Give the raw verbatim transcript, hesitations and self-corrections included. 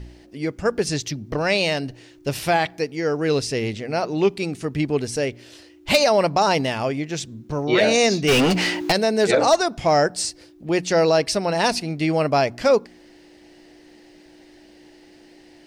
Your purpose is to brand the fact that you're a real estate agent. You're not looking for people to say, hey, I want to buy now. You're just branding. Yes. And then there's yep. other parts which are like someone asking, do you want to buy a Coke?